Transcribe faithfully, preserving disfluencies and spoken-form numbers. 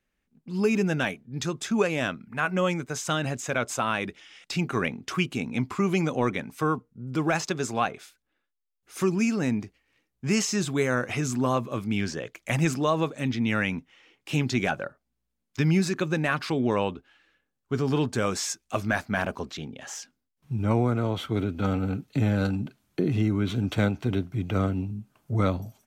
late in the night, until two a.m., not knowing that the sun had set outside, tinkering, tweaking, improving the organ for the rest of his life. For Leland, this is where his love of music and his love of engineering came together. The music of the natural world with a little dose of mathematical genius. No one else would have done it, and he was intent that it be done well.